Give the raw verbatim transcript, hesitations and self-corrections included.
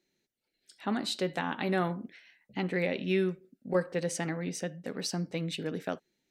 How much did that, I know, Andrea, you worked at a center where you said there were some things you really felt